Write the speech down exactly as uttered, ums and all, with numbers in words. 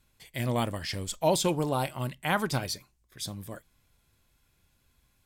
And a lot of our shows also rely on advertising for some of our